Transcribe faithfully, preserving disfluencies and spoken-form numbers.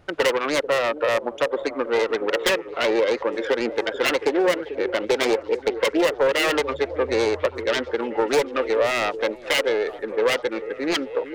La economía está, está mostrando signos de recuperación, hay, hay condiciones internacionales que ayudan, eh, también hay expectativas favorables, ¿no es cierto?, que básicamente en un gobierno que va a pensar eh, el debate en el crecimiento.